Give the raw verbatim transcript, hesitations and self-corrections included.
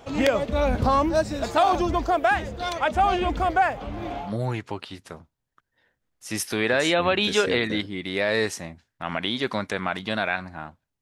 Yeah, come. I told you was gonna come back. I told you was gonna come back. Muy poquito. Si estuviera ahí amarillo, elegiría ese. Amarillo contra amarillo naranja.